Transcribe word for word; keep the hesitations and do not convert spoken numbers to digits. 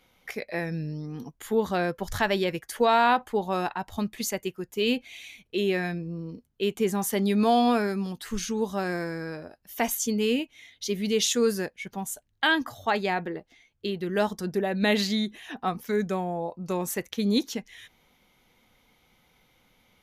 euh, pour, euh, pour travailler avec toi, pour euh, apprendre plus à tes côtés. Et, euh, et tes enseignements euh, m'ont toujours euh, fascinée. J'ai vu des choses, je pense, incroyables et de l'ordre de la magie un peu dans, dans cette clinique.